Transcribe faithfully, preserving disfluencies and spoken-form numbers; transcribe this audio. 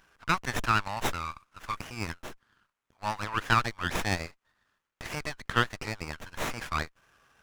About this time also, the Phocaeans, while they were founding Marseille, defeated the Carthaginians in a sea fight,